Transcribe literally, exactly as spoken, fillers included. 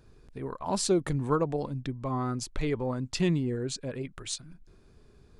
They were also convertible into bonds payable in ten years at eight percent.